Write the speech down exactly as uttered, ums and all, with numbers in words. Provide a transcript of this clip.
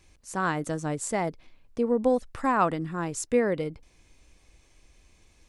Besides, as I said, they were both proud and high-spirited.